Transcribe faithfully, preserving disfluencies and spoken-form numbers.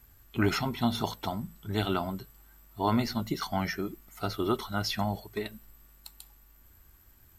Le champion sortant, l'Irlande, remet son titre en jeu face aux autres nations européennes.